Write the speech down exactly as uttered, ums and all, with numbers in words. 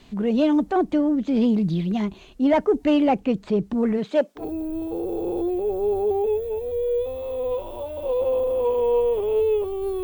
Grenier entend tout, il dit rien. Il va couper la queue de ses poules, ses poules.